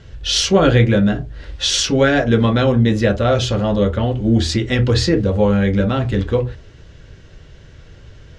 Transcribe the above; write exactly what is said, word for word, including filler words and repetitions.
soit un règlement, soit le moment où le médiateur se rendra compte où c'est impossible d'avoir un règlement, en quel cas